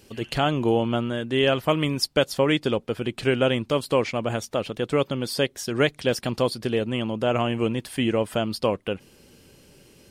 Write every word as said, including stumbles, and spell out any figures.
Och det kan gå, men det är i alla fall min spetsfavorit i loppet, för det kryllar inte av startsnabba hästar. Så att jag tror att nummer sex, Reckless, kan ta sig till ledningen, och där har han vunnit fyra av fem starter.